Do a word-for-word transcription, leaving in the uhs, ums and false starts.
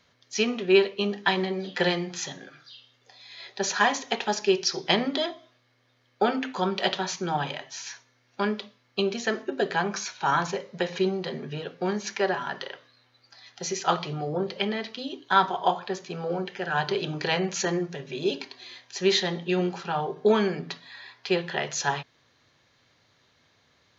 sind wir in einen Grenzen. Das heißt, etwas geht zu Ende und kommt etwas Neues. Und in dieser Übergangsphase befinden wir uns gerade. Das ist auch die Mondenergie, aber auch, dass die Mond gerade im Grenzen bewegt zwischen Jungfrau und Tierkreiszeichen.